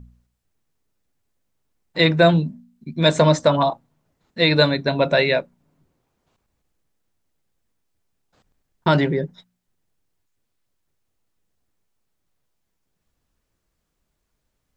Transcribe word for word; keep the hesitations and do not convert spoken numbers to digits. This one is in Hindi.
एकदम। मैं समझता हूँ, हाँ। एकदम एकदम, बताइए आप। हाँ जी भैया।